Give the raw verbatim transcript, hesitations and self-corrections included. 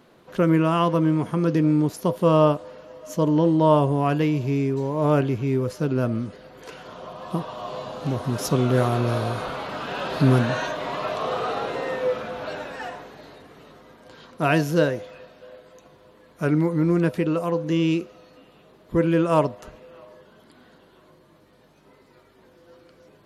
أكرم الأعظم محمد المصطفى صلى الله عليه وآله وسلم. اللهم صل على محمد. أعزائي المؤمنون في الأرض كل الأرض،